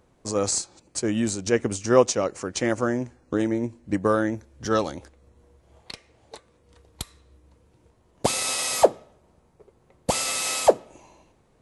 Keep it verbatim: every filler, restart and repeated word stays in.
us to use the Jacobs drill chuck for chamfering, reaming, deburring, drilling.